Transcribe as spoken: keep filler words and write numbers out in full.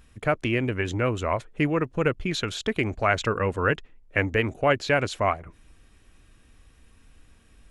cut the end of his nose off, he would have put a piece of sticking plaster over it and been quite satisfied.